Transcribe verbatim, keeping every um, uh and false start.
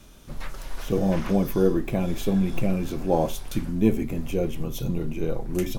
So on point for every county, so many counties have lost significant judgments in their jail recently.